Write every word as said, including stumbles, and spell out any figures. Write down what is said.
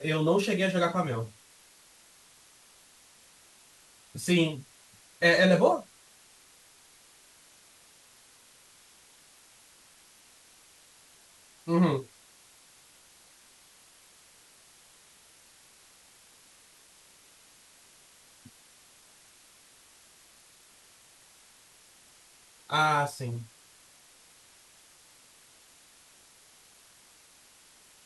Eu não cheguei a jogar com a Mel. Sim. É, ela é boa? Uhum. Ah, sim.